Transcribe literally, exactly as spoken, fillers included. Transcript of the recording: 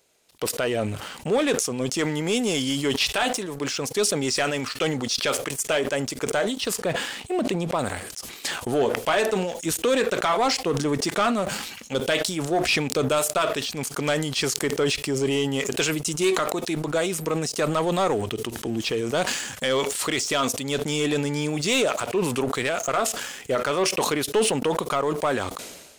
постоянно молится, но тем не менее ее читатель в большинстве своем, если она им что-нибудь сейчас представит антикатолическое, им это не понравится. Вот. Поэтому история такова, что для Ватикана такие, в общем-то, достаточно с канонической точки зрения, это же ведь идея какой-то и богоизбранности одного народа тут получается, да? В христианстве нет ни Эллина, ни Иудея, а тут вдруг раз и оказалось, что Христос, он только король поляк.